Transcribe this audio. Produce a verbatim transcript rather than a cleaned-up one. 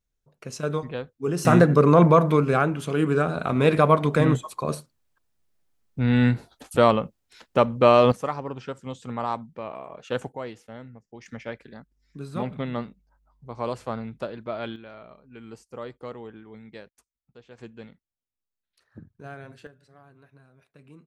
كاسادو. جاب. ولسه عندك برنال برضو اللي عنده صليبي ده، اما يرجع برضو كانه امم صفقه اصلا. امم فعلا. طب آه، انا الصراحه برضو شايف نص الملعب، آه، شايفه كويس، فاهم، ما فيهوش مشاكل يعني. بالظبط. ممكن ن- فخلاص فننتقل بقى ل- للسترايكر والوينجات. انت شايف الدنيا؟ لا لا، انا شايف بصراحه ان احنا محتاجين